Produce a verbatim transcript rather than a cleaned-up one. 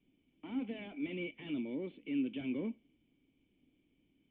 Are there many animals in the jungle?